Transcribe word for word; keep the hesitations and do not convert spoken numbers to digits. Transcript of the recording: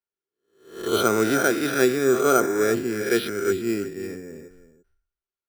Η προσαρμογή θα αρχίσει να γίνεται τώρα που έχει θέσει συμμετοχή και